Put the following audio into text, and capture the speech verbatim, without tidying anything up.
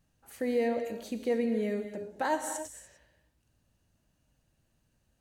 for you and keep giving you the best